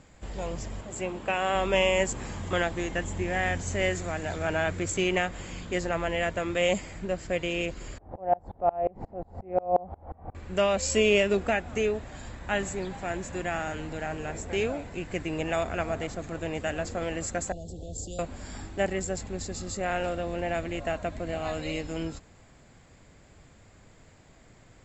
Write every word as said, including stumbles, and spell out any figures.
Doncs fem cames, bueno, activitats diverses, van, van a la piscina i és una manera també d'oferir un espai socio d'oci educatiu als infants durant, durant l'estiu i que tinguin la, la mateixa oportunitat les famílies que estan en situació de risc d'exclusió social o de vulnerabilitat a poder gaudir d'uns